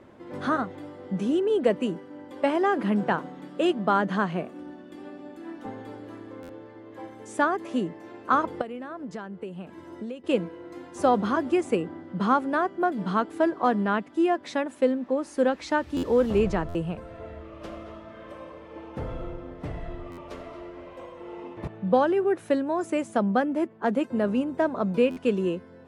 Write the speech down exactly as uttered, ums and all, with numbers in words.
हाँ, धीमी गति, पहला घंटा एक बाधा है। साथ ही आप परिणाम जानते हैं, लेकिन सौभाग्य से भावनात्मक भागफल और नाटकीय क्षण फिल्म को सुरक्षा की ओर ले जाते हैं। बॉलीवुड फिल्मों से संबंधित अधिक नवीनतम अपडेट के लिए